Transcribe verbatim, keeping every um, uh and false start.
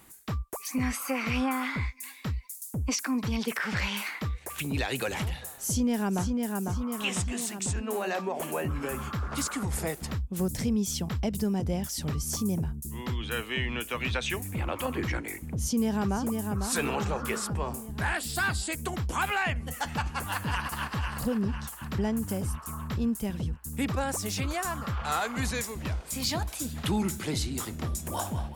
Je n'en sais rien. Et je compte bien le découvrir. Fini la rigolade. Cinérama. Cinérama. Cinérama. Qu'est-ce que c'est que ce nom à la mort moelle-l'œil ? Qu'est-ce que vous faites ? Votre émission hebdomadaire sur le cinéma. Vous avez une autorisation ? Bien entendu que j'en ai une. Cinérama. Cinérama. Ce nom, je l'encaisse pas. Ben ça, c'est ton problème. Chronique, blind test, interview. Eh ben, c'est génial. Amusez-vous bien. C'est gentil. Tout le plaisir est pour moi.